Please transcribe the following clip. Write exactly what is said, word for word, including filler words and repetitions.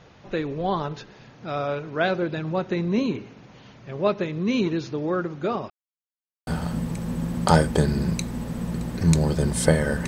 they want uh, rather than what they need. And what they need is the Word of God. Uh, I've been more than fair